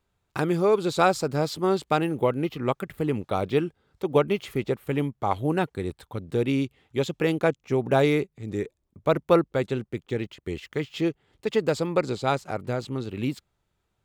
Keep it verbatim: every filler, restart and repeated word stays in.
أمہِ ہٲو زٕ ساس سدہَ ہَس منٛز پنٕنۍ گۄڈٕنِچ لۄکٕٹ فِلم کاجل تہٕ گۄڈٕنِچ فیچر فِلم پاہونا کٔرِتھ خۄددٲری، یۄسہٕ پرینکا چوپڑاہہِ ہِنٛدِ پرپل پیبل پکچرٕچ پیشکش چھِ تہٕ چھےٚ دسمبر زٕ ساس اردَہ ہَس منٛز ریلیز۔